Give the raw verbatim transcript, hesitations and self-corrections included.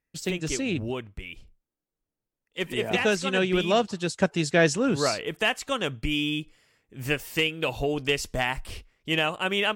interesting think to see. It would be. If, yeah. if because, you know, you be, would love to just cut these guys loose. Right. If that's going to be the thing to hold this back, you know, I mean, I'm